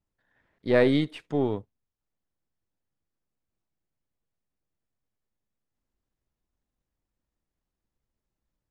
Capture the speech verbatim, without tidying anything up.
E aí, tipo,